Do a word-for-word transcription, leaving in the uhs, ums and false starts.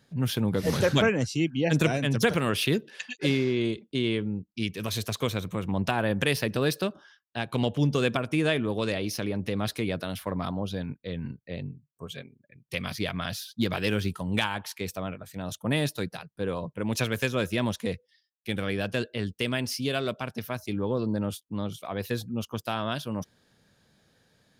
no sé nunca cómo es. Entrepreneurship, bueno, ya está, entre, entrepreneurship y, y, y todas estas cosas, pues montar empresa y todo esto uh, como punto de partida, y luego de ahí salían temas que ya transformamos en, en, en, pues en, en temas ya más llevaderos y con gags que estaban relacionados con esto y tal. Pero, pero muchas veces lo decíamos que, que en realidad el, el tema en sí era la parte fácil, luego donde nos, nos, a veces nos costaba más o nos